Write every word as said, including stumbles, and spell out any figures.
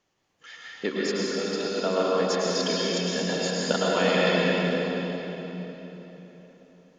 It was composed of fellow high school students and has gone away.